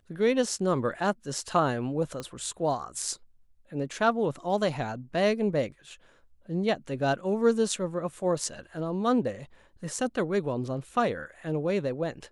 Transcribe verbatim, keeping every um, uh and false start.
The greatest number at this time with us were squaws, and they traveled with all they had, bag and baggage. And yet they got over this river aforesaid, and on Monday they set their wigwams on fire, and away they went.